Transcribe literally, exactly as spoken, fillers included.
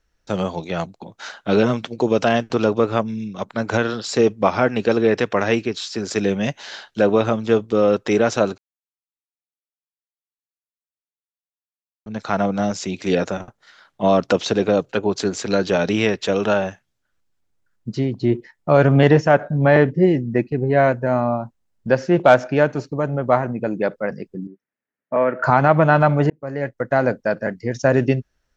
समय हो गया हमको। अगर हम तुमको बताएं तो लगभग हम अपना घर से बाहर निकल गए थे पढ़ाई के सिलसिले में। लगभग हम जब तेरह साल के, हमने खाना बनाना सीख लिया था। और तब से लेकर अब तक वो सिलसिला जारी है, चल रहा है। जी जी। और मेरे साथ मैं भी देखिए भैया, द- दसवीं पास किया तो उसके बाद मैं बाहर निकल गया पढ़ने के लिए। और खाना बनाना मुझे पहले अटपटा लगता था, ढेर सारे दिन